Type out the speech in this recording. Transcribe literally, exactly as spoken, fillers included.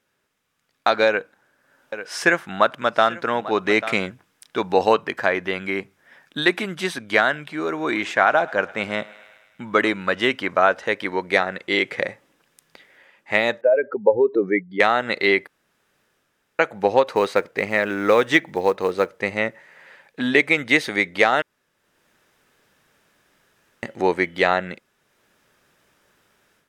अगर सिर्फ मत मतांतरों को देखें तो बहुत दिखाई देंगे, लेकिन जिस ज्ञान की ओर वो इशारा करते हैं, बड़े मजे की बात है कि वो ज्ञान एक है। हैं तर्क बहुत, विज्ञान एक। तर्क बहुत हो सकते हैं, लॉजिक बहुत हो सकते हैं, लेकिन जिस विज्ञान वो विज्ञान